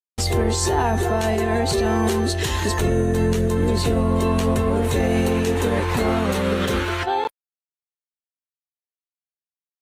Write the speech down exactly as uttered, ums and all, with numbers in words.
For sapphire stones, cause blue's your favorite color.